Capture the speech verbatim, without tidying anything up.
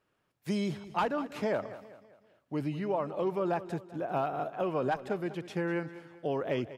The I don't care whether you are an over-lacto, uh, over-lacto vegetarian or a